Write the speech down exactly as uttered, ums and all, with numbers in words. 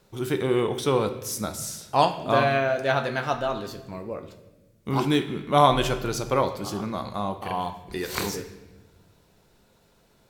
Och så fick uh, också ett S N E S. Ja, det, ja. det hade, men jag hade aldrig Super Mario World. Ah. Ni, aha, ni köpte det separat vid sidan av? Ah, okay. Ja, det är jättekonstigt.